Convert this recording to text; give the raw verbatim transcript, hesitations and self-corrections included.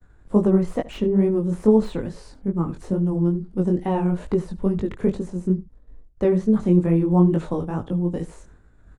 "For the reception-room of the sorceress," remarked Sir Norman, with an air of disappointed criticism. "There is nothing very wonderful about all this."